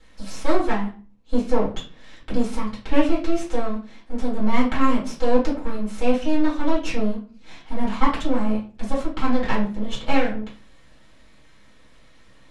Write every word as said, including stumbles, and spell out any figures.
Of silver, he thought, but he sat perfectly still until the magpie had stowed the coin safely in the hollow tree and had hopped away as if upon an unfinished errand.